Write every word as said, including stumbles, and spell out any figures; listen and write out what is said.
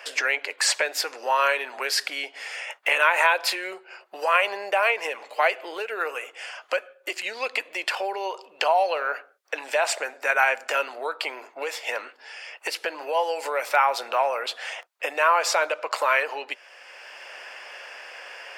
drink expensive wine and whiskey, and I had to wine and dine him, quite literally. But if you look at the total dollar investment that I've done working with him, it's been well over a thousand dollars. And now I signed up a client who will be